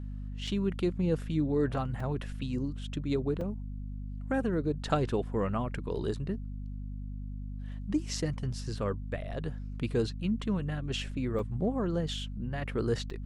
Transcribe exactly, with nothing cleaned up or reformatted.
She would give me a few words on how it feels to be a widow. Rather a good title for an article, isn't it? These sentences are bad because into an atmosphere of more or less naturalistic